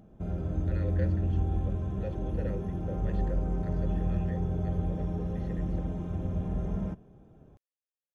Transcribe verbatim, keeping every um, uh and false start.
En el cas que ens ocupa, l'escut heràldic del Baix Camp excepcionalment es troba oficialitzat.